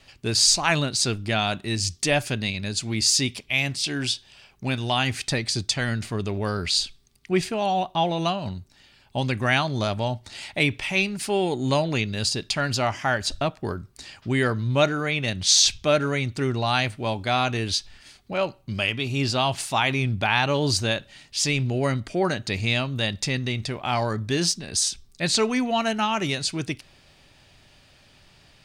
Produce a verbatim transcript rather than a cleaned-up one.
The silence of God is deafening as we seek answers when life takes a turn for the worse. We feel all, all alone. On the ground level, a painful loneliness that turns our hearts upward. We are muttering and sputtering through life while God is, well, maybe He's off fighting battles that seem more important to Him than tending to our business. And so we want an audience with the